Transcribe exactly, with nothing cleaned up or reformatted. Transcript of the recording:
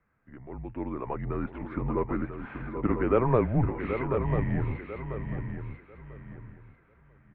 Quemó el motor de la máquina de destrucción de papeles, pero quedaron algunos, quedaron algunos, quedaron algunos.